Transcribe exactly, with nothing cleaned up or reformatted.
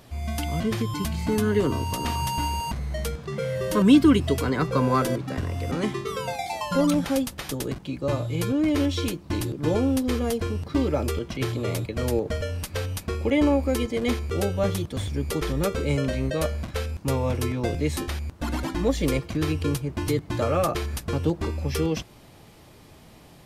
あれで適正な量なのかな。まあ、緑とかね赤もあるみたいなんやけどね。ここに入った液が エルエルシー っていうロングライフクーラントっていう液なんやけど、これのおかげでねオーバーヒートすることなくエンジンが回るようです。もしね急激に減っていったら、まあ、どっか故障して